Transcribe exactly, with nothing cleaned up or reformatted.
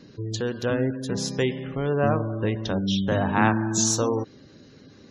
Today to speak without they touch their hats, so